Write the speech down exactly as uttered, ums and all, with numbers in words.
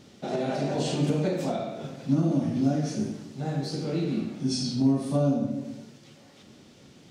A já tě pošlu do pekla. No, he likes it. Ne, mu se to líbí. This is more fun.